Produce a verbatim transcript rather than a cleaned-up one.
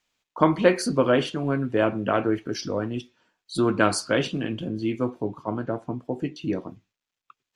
Komplexe Berechnungen werden dadurch beschleunigt, so dass rechenintensive Programme davon profitieren.